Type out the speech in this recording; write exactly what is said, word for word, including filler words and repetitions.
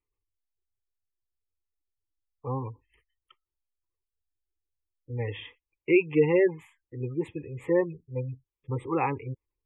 اه ماشي. ايه الجهاز اللي في جسم الانسان من مسؤول عن